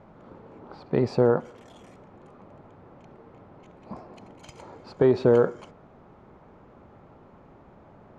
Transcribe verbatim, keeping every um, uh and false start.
spacer, spacer,